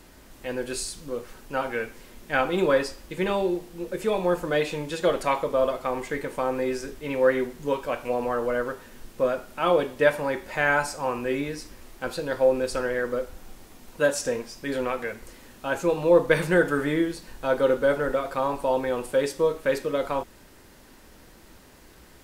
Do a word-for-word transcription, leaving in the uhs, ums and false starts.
and they're just ugh, not good. Um, anyways, if you know, if you want more information, just go to taco bell dot com. I'm sure you can find these anywhere you look, like Walmart or whatever. But I would definitely pass on these. I'm sitting there holding this under here, but that stinks. These are not good. Uh, if you want more BevNerd reviews, uh, go to bev nerd dot com. Follow me on Facebook, facebook dot com.